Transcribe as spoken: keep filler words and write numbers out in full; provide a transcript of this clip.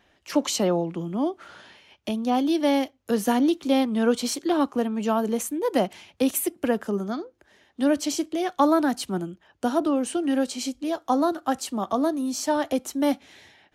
çok şey olduğunu, engelli ve özellikle nöroçeşitli hakları mücadelesinde de eksik bırakılanın nöroçeşitliğe alan açmanın, daha doğrusu nöroçeşitliğe alan açma, alan inşa etme